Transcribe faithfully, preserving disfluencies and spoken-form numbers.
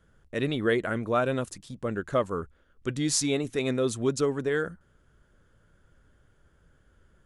At any rate, I'm glad enough to keep under cover, but do you see anything in those woods over there?"